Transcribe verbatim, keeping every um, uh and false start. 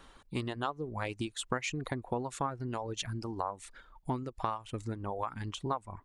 In another way, the expression can qualify the knowledge and the love on the part of the knower and lover.